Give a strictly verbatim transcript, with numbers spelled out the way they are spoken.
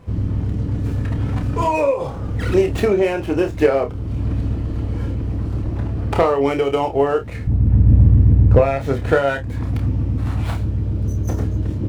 Oh, need two hands for this job. Car window don't work. Glass is cracked.